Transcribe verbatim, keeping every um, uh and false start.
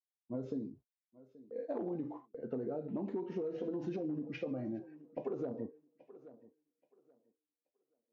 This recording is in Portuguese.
Mas assim, mas, assim é, é único, é, tá ligado? Não que outros jogadores também não sejam únicos também, né? Mas, por exemplo,